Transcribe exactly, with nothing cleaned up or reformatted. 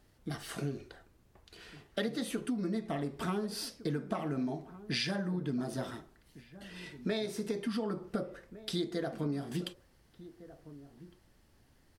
la fronde. Elle était surtout menée par les princes et le parlement, jaloux de Mazarin. Mais c'était toujours le peuple qui était la première victime.